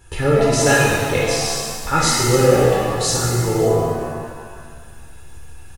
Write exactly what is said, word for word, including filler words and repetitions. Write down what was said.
County Stanley guests, pass the word for Sam Gore.